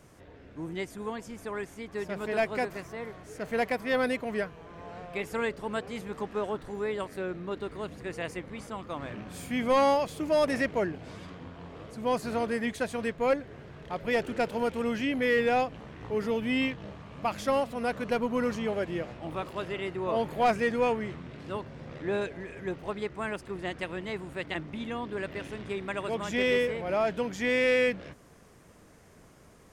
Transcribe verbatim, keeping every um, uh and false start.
Vous venez souvent ici sur le site ça du motocross quatre... de Cassel? Ça fait la quatrième année qu'on vient. Quels sont les traumatismes qu'on peut retrouver dans ce motocross, parce que c'est assez puissant quand même? Suivant, souvent des épaules. Souvent ce sont des luxations d'épaules. Après il y a toute la traumatologie, mais là aujourd'hui, par chance, on n'a que de la bobologie, on va dire. On va croiser les doigts. On croise les doigts, oui. Donc le, le, le premier point, lorsque vous intervenez, vous faites un bilan de la personne qui a eu malheureusement été blessée. Voilà, donc j'ai